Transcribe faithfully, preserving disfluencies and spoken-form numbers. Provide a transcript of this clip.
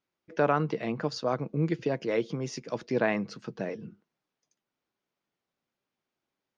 daran, die Einkaufswagen ungefähr gleichmäßig auf die Reihen zu verteilen.